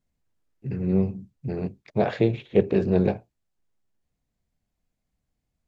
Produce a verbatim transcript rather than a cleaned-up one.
مم. مم. لا، خير خير بإذن الله.